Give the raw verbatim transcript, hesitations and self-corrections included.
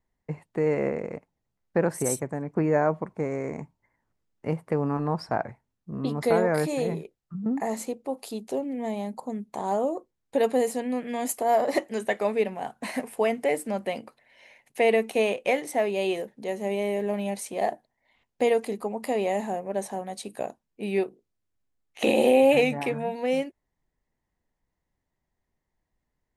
Este, pero sí hay que tener cuidado porque este, uno no sabe. Uno Y no sabe creo a veces. que Ujú. hace poquito me habían contado, pero pues eso no, no está, no está confirmado. Fuentes no tengo. Pero que él se había ido, ya se había ido a la universidad, pero que él como que había dejado embarazada a una chica. Y yo, ¿qué? ¿En qué Allá. momento?